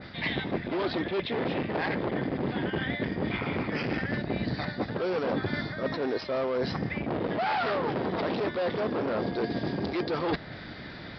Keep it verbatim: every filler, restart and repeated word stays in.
You want some pictures? Look at that. I'll turn it sideways. I can't back up enough to get the whole...